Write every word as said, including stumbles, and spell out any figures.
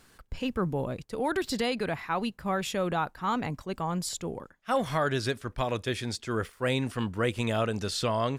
Paperboy. To order today, go to howie car show dot com and click on store. How hard is it for politicians to refrain from breaking out into song?